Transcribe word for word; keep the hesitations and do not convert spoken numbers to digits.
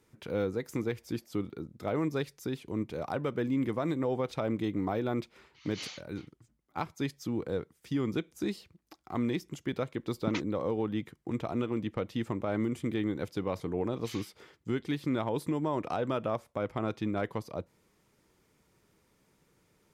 sechsundsechzig zu dreiundsechzig und äh, Alba Berlin gewann in Overtime gegen Mailand mit äh, achtzig zu vierundsiebzig. Am nächsten Spieltag gibt es dann in der Euroleague unter anderem die Partie von Bayern München gegen den F C Barcelona. Das ist wirklich eine Hausnummer und Alba darf bei Panathinaikos